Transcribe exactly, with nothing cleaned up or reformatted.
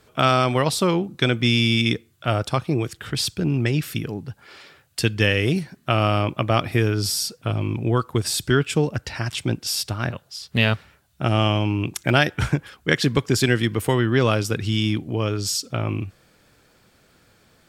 Um, we're also going to be uh, talking with Crispin Mayfield today um, about his um, work with spiritual attachment styles. Yeah. Um, and I, we actually booked this interview before we realized that he was, um,